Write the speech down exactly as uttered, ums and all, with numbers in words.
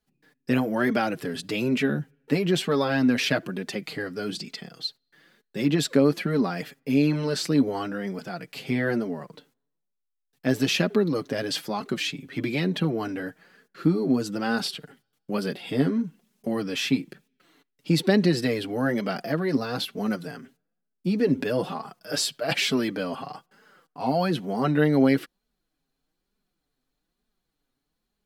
They don't worry about if there's danger. They just rely on their shepherd to take care of those details. They just go through life aimlessly wandering without a care in the world. As the shepherd looked at his flock of sheep, he began to wonder who was the master. Was it him or the sheep? He spent his days worrying about every last one of them. Even Bilhah, especially Bilhah, always wandering away from